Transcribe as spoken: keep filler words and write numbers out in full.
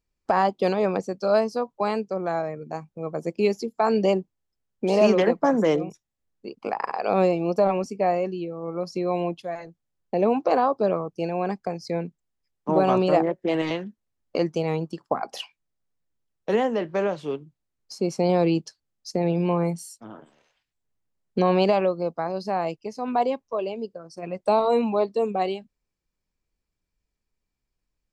Pacho, no, yo me sé todos esos cuentos, la verdad. Lo que pasa es que yo soy fan de él. Mira Sí, lo que del pandel. pasó. Sí, claro, a mí me gusta la música de él y yo lo sigo mucho a él. Él es un pelado, pero tiene buenas canciones. ¿Cómo Bueno, cuántos mira, años tiene él? él tiene veinticuatro. Él es el del pelo azul. Sí, señorito, ese mismo es. Ah, No, mira, lo que pasa, o sea, es que son varias polémicas, o sea, él ha estado envuelto en varias